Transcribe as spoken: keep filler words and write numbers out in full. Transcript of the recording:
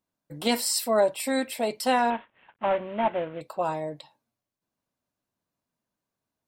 Gifts for a true traiteur are never required.